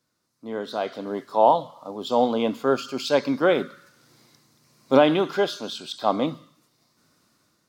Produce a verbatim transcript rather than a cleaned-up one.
Near as I can recall, I was only in first or second grade. But I knew Christmas was coming.